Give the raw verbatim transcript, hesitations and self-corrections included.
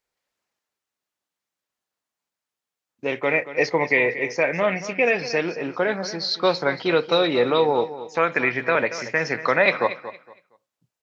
Del conejo, es como que, exa- no, ni siquiera eso, o sea, el, el conejo hacía sus cosas tranquilo todo y el lobo solamente le irritaba la existencia del conejo.